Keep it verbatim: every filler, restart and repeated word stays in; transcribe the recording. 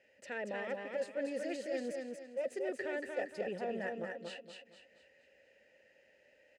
time off, because for musicians, that's a new concept to be home that much.